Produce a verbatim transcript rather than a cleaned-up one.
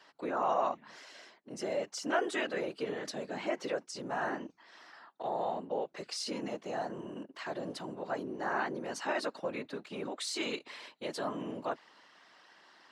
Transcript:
고요. 이제 지난주에도 얘기를 저희가 해 드렸지만 어 뭐 백신에 대한 다른 정보가 있나 아니면 사회적 거리두기 혹시 예전과